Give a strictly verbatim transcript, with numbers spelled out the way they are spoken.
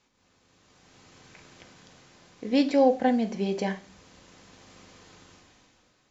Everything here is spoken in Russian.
видео про медведя